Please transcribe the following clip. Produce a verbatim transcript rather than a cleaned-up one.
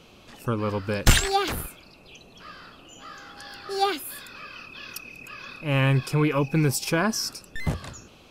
for a little bit. Yes. Yes. And can we open this chest?